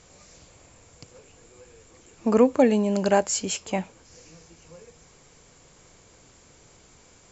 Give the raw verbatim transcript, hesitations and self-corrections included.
группа ленинград сиськи